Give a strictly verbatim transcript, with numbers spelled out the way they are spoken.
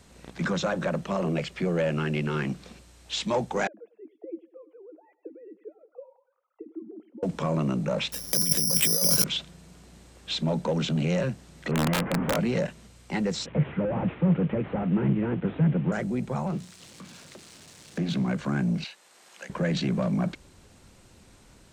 Because I've got a Pollenex Pure Air ninety-nine. Smoke grab. Smoke, pollen, and dust. Everything but your relatives. Smoke goes in here, clean air comes out here. And its extra large filter takes out ninety-nine percent of ragweed pollen. These are my friends. They're crazy about my...